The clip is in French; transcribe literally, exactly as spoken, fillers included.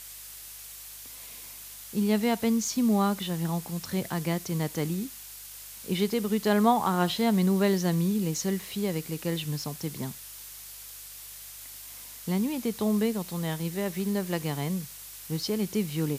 Il y avait à peine six mois que j'avais rencontré Agathe et Nathalie, et j'étais brutalement arrachée à mes nouvelles amies, les seules filles avec lesquelles je me sentais bien. La nuit était tombée quand on est arrivé à Villeneuve-la-Garenne, le ciel était violet.